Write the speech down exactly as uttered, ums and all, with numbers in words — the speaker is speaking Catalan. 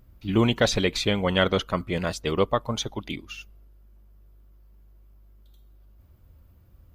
L'única selecció en guanyar dos campionats d'Europa consecutius.